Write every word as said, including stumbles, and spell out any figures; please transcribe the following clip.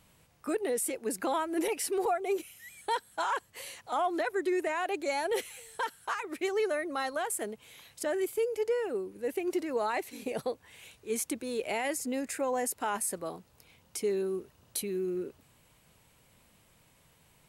Goodness, it was gone the next morning. I'll never do that again. I really learned my lesson. So the thing to do, the thing to do, I feel, is to be as neutral as possible. To, to